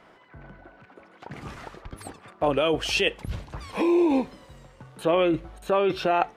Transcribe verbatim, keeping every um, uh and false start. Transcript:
Oh no, shit. Sorry, sorry chat.